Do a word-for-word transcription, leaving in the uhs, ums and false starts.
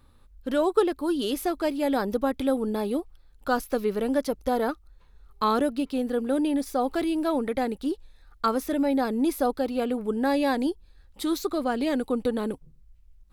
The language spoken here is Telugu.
రోగులకు ఏ సౌకర్యాలు అందుబాటులో ఉన్నాయో కాస్త వివరంగా చెప్తారా? ఆరోగ్య కేంద్రంలో నేను సౌకర్యంగా ఉండటానికి అవసరమైన అన్ని సౌకర్యాలు ఉన్నాయా అని చూసుకోవాలి అనుకుంటున్నాను.